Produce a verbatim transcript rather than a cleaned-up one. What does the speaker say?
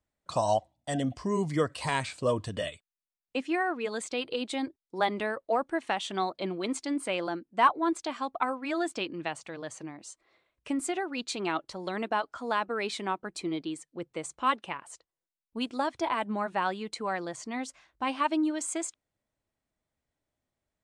Call and improve your cash flow today. If you're a real estate agent, lender, or professional in Winston-Salem that wants to help our real estate investor listeners, consider reaching out to learn about collaboration opportunities with this podcast. We'd love to add more value to our listeners by having you assist